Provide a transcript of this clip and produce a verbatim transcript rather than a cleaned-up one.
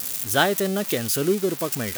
जाय तेन्ना कॅन्सलूय करपाक मेळटा.